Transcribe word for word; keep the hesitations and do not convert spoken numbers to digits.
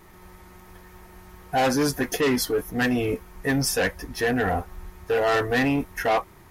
As is the case with many insect genera, there are many tropical